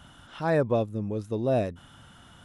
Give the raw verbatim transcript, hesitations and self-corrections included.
High above them was the lead.